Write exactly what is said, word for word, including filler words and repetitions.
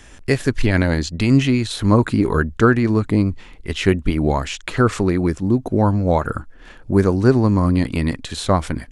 If the piano is dingy, smoky, or dirty looking, it should be washed carefully with lukewarm water, with a little ammonia in it to soften it.